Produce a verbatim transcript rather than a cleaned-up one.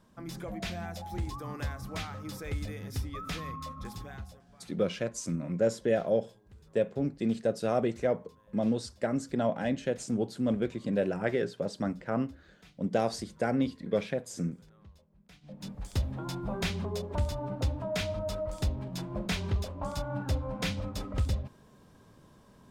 Zu überschätzen. Und das wäre auch der Punkt, den ich dazu habe. Ich glaube, man muss ganz genau einschätzen, wozu man wirklich in der Lage ist, was man kann und darf sich dann nicht überschätzen.